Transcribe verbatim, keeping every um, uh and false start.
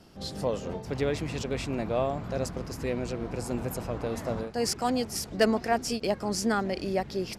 stworzył. Spodziewaliśmy się czegoś innego, teraz protestujemy, żeby prezydent wycofał te ustawy. To jest koniec demokracji, jaką znamy i jakiej chcemy.